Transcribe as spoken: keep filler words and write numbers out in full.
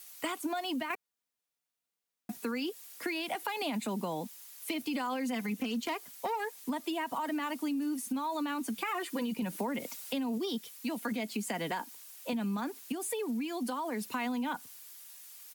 That's money back. Three, create a financial goal. fifty dollars every paycheck, or let the app automatically move small amounts of cash when you can afford it. In a week, you'll forget you set it up. In a month, you'll see real dollars piling up.